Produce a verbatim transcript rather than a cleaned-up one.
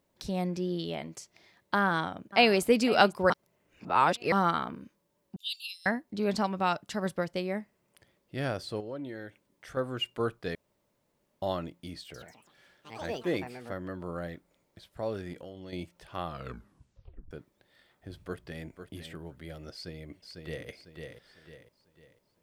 candy and um. Anyways, they do a great um. Year. Do you want to tell them about Trevor's birthday year? Yeah. So one year, Trevor's birthday on Easter. I, I think, think, if I, if I remember right, it's probably the only time that his birthday and birthday Easter will be on the same, same day. day. day.